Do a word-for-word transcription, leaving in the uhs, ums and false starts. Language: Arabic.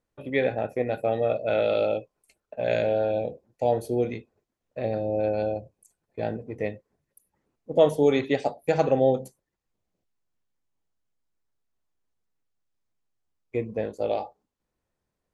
كبيرة احنا عارفينها، فاهمة؟ آه آه مطعم سوري. آه يعني ايه تاني؟ مطعم سوري في ح- في حضرموت. جدا بصراحة.